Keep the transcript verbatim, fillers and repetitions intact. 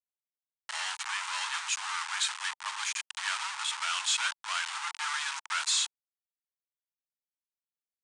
All three volumes were recently published together as a bound set by Libertarian Press.